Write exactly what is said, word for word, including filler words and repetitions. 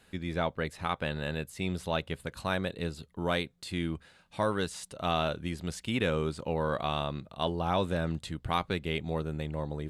these outbreaks happen. And it seems like if the climate is right to harvest uh, these mosquitoes or um, allow them to propagate more than they normally